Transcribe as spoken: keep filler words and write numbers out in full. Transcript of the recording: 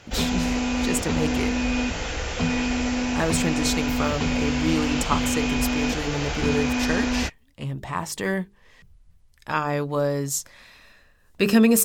just to make it. I was transitioning from a really toxic and spiritually manipulative church and pastor. I was becoming a